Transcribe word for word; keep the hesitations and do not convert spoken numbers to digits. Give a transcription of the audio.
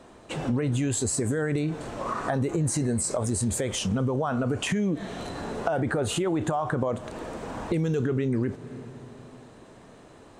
reduce the severity and the incidence of this infection, number one. Number two, uh, because here we talk about immunoglobulin